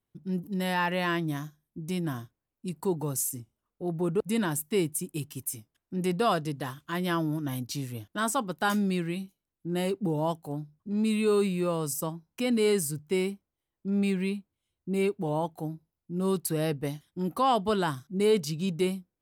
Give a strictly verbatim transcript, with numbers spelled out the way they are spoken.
nlegharị anya dị na Ikogosi, obodo dị na steeti Ekiti, ndịda ọdịda anyanwụ Naịjirịa, na-asọpụta mmiri na-ekpo ọkụ. Mmiri oyi ọzọ nke na-ezute mmiri na-ekpo ọkụ n'otu ebe, nke ọ bụla na-ejigide